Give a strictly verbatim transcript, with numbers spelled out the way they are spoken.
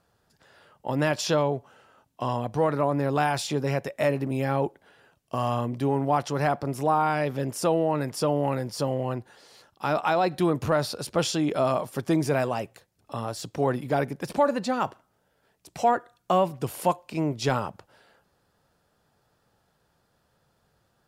On that show, uh, I brought it on there last year. They had to edit me out, um, doing Watch What Happens Live and so on and so on and so on. I, I like doing press, especially uh, for things that I like. Uh, support it. You got to get. It's part of the job. It's part of the fucking job.